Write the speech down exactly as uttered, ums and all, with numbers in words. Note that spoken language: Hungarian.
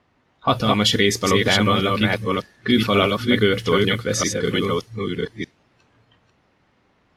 Hatalmas rézpalotában lakik, külfalak meg őrtornyok veszik körül ülőt.